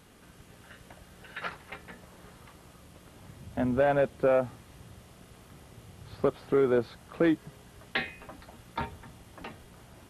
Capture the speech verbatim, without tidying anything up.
And then it uh, slips through this cleat